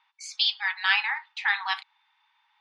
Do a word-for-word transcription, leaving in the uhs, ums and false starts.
Speedbird Niner, turn left.